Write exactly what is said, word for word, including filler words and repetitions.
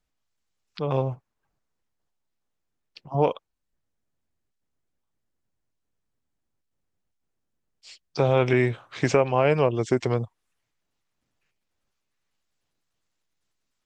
اه. هو ده ليه؟ في سبب معين ولا زهقت منه؟